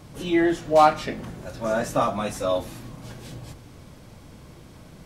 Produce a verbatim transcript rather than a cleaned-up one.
ears watching. That's why I stopped myself.